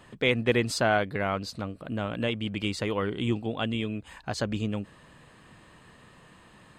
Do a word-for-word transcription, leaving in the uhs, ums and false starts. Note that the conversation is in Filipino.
Depende rin sa grounds ng na, na ibibigay sa'yo or yung kung ano yung uh, sabihin ng